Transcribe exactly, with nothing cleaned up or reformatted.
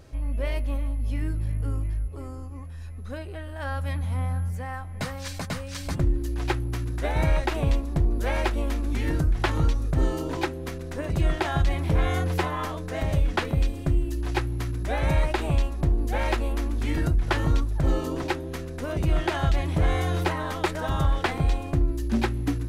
Begging you, ooh, ooh, put your loving hands out, baby. Begging, begging you, ooh, ooh, put your loving hands out, baby. Begging, begging you, ooh, ooh, put your loving hands out, darling.